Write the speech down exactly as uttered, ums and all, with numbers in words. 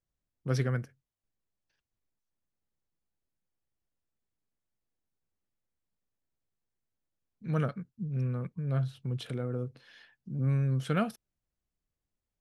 básicamente. Bueno, no, no es mucha, la verdad. Mm, suena